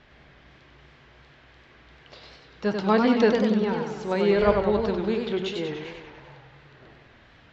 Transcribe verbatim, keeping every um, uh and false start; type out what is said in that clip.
Да отвали ты от меня, своей работы выключи.